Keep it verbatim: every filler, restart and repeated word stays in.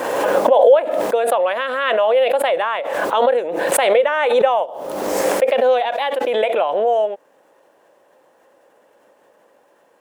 เขาบอกโอ๊ยเกินสองร้อยห้าสิบห้าน้องยังไงก็ใส่ได้เอามาถึงใส่ไม่ได้อีดอกเป็นกระเทยแอปแอดจะตีนเล็กหรองง